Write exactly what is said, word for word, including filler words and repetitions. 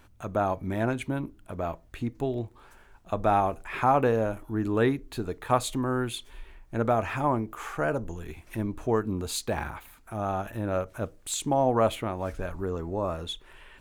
about management, about people, about how to relate to the customers, and about how incredibly important the staff uh, in a, a small restaurant like that really was.